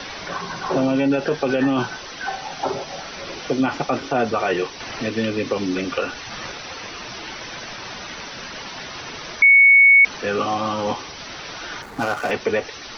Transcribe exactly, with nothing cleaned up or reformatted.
So, maganda to pag ano, pag nasa kalsada kayo, medyo nyo din pang blinker. Pero nakaka-epileptic